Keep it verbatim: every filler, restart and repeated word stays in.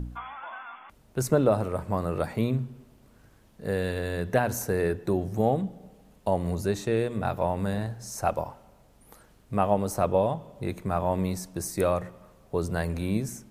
بسم الله الرحمن الرحیم. درس دوم، آموزش مقام صبا. مقام صبا یک مقامی است بسیار حزن‌انگیز